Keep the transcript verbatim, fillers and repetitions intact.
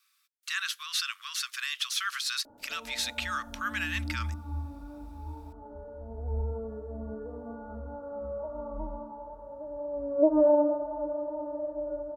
Dennis Wilson of Wilson Financial Services can help you secure a permanent income.